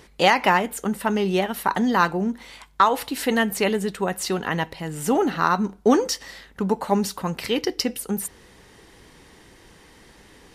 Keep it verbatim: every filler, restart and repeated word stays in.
Ehrgeiz und familiäre Veranlagungen auf die finanzielle Situation einer Person haben und du bekommst konkrete Tipps und